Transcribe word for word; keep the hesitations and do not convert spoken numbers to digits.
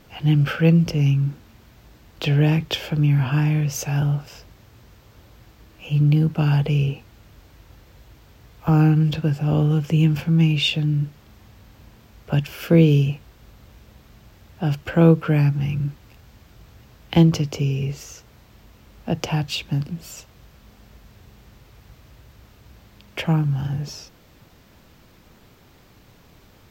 an imprinting direct from your higher self, a new body armed with all of the information, but free of programming, entities, attachments, traumas.